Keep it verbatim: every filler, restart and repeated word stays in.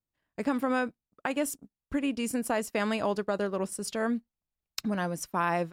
I come from a, I guess, pretty decent sized family, older brother, little sister. When I was five,